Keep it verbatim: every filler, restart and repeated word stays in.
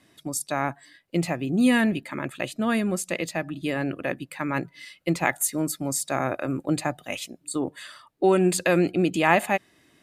Muster intervenieren, wie kann man vielleicht neue Muster etablieren oder wie kann man Interaktionsmuster ähm, unterbrechen. So. Und ähm, im Idealfall